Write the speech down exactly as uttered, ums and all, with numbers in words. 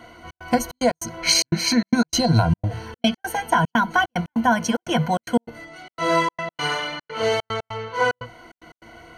S B S 时事热线栏目，每周三早上八点半到九点播出。